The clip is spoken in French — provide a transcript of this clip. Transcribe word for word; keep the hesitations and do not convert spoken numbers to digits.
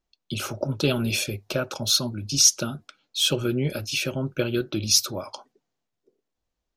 Il faut compter en effet quatre ensembles distincts survenus à différentes périodes de l'histoire.